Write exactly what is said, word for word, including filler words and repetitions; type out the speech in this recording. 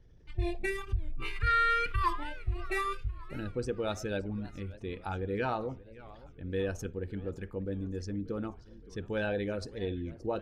Bueno, después se puede hacer algún este, agregado. En vez de hacer, por ejemplo, tres con bending de semitono, se puede agregar el cuatro